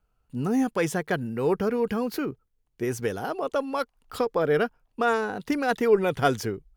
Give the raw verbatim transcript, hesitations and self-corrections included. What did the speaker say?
नयाँ पैसाका नोटहरू उठाउँछु त्यसबेला म त मख्ख परेर माथि माथि उड्न थाल्छु।